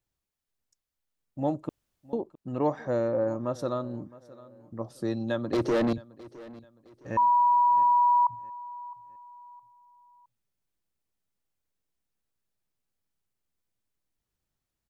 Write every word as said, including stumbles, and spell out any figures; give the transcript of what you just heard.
ممكن نروح آه، مثلا نروح فين، نعمل ايه تاني؟ آه،